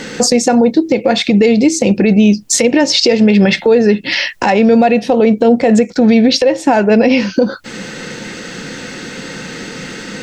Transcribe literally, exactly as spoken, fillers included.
faço isso há muito tempo, acho que desde sempre, de sempre assistir as mesmas coisas. Aí meu marido falou, então quer dizer que tu vive estressada, né?